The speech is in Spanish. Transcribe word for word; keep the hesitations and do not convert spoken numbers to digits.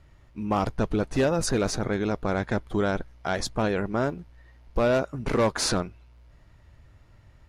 Marta Plateada se las arregla para capturar a Spider-Man para Roxxon.